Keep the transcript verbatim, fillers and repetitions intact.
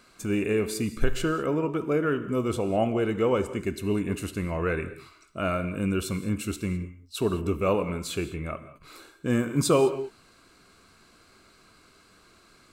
to the A F C picture a little bit later. Even though there's a long way to go, I think it's really interesting already. Uh, and, and there's some interesting sort of developments shaping up. And, and so